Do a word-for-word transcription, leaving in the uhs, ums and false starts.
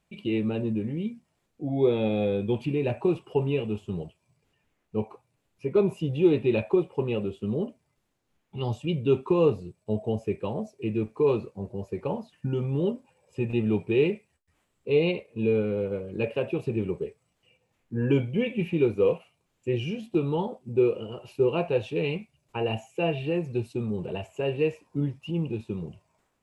qui est émané de lui, ou euh, dont il est la cause première de ce monde. Donc, c'est comme si Dieu était la cause première de ce monde, et ensuite, de cause en conséquence, et de cause en conséquence, le monde s'est développé et le, la créature s'est développée. Le but du philosophe, c'est justement de se rattacher à la sagesse de ce monde, à la sagesse ultime de ce monde.